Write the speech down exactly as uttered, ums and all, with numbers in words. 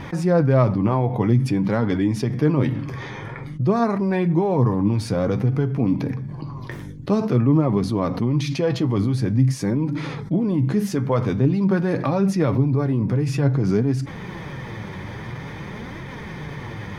ocazia de a aduna o colecție întreagă de insecte noi. Doar Negoro nu se arătă pe punte. Toată lumea văzut atunci ceea ce văzuse Dick Sand, unii cât se poate de limpede, alții având doar impresia că zăresc